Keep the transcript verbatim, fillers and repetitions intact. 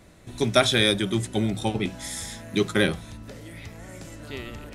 contarse a YouTube como un hobby, yo creo. Sí.